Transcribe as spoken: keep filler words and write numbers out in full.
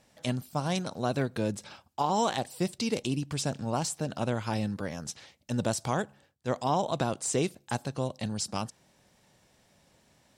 and fine leather goods, all at fifty to eighty percent less than other high-end brands. And the best part? They're all about safe, ethical, and responsible.